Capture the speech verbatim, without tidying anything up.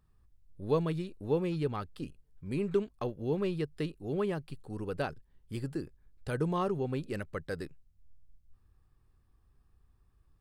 உவமையை உவமேயமாக்கி மீண்டும் அவ் உவமேயத்தை உவமையாக்கிக் கூறுவதால் இஃது தடுமாறுவமை எனப்பட்டது.